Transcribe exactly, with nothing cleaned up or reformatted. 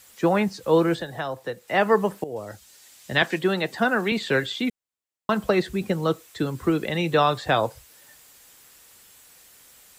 joints, odors, and health than ever before. And after doing a ton of research, she found one place we can look to improve any dog's health.